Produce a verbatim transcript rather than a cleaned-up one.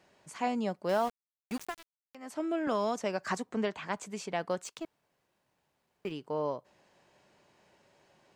사연이었고요. 육삼사는 선물로 저희가 가족분들 다 같이 드시라고 치킨 드리고